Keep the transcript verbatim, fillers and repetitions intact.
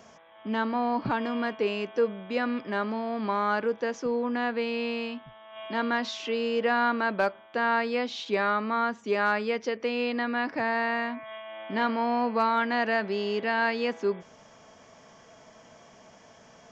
नमो हनुमते तुभ्यं नमो मारुतसूनवे नमः श्रीरामभक्ताय श्यामास्याय च ते नमः नमो वानरवीराय सु